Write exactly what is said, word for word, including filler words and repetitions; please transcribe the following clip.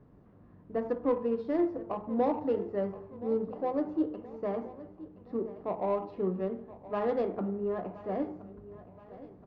Does the provisions of more places mean quality access to for all children rather than a mere access?